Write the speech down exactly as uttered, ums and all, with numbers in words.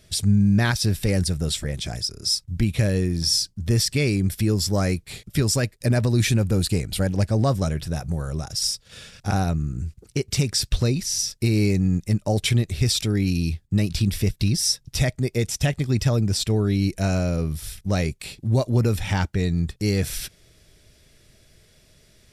massive fans of those franchises, because this game feels like feels like an evolution of those games, right? Like a love letter to that, more or less. Um, it takes place in an alternate history nineteen fifties. Techni- it's technically telling the story of like what would have happened if